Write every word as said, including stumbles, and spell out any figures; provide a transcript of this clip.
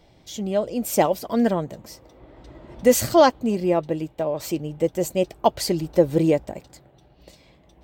personeel en selfs aanrandings. Dis glad nie rehabilitasie nie, dit is net absolute wreedheid.